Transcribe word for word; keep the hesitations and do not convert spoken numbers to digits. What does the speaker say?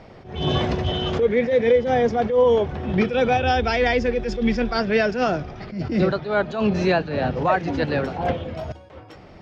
त्यो भिड चाहिँ धेरै छ यसमा जो भित्र गएर बाहिर आइसके त्यसको मिसन पास भइहाल्छ एउटा त्यो एउटा जङ जितिहाल्छ यार वार जितिहाल्छ एउटा